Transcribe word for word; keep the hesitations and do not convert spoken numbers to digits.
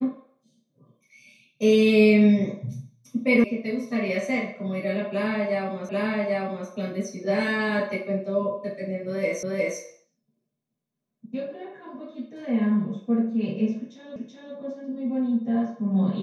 Em, pero, ¿qué te gustaría hacer? ¿Como ir a la playa o más playa o más plan de ciudad? Te cuento dependiendo de eso, de eso. Yo creo que un poquito de ambos, porque he escuchado, he escuchado cosas muy bonitas como